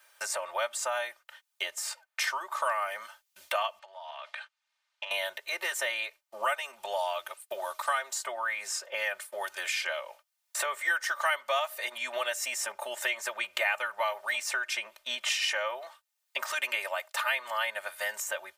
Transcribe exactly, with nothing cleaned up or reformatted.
its own website. It's true crime dot blog, and it is a running blog for crime stories and for this show. So if you're a true crime buff and you want to see some cool things that we gathered while researching each show, including a like timeline of events that we